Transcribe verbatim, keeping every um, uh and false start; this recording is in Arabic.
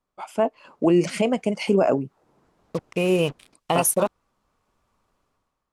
تحفه. والخامه كانت حلوه قوي. اوكي. انا الصراحه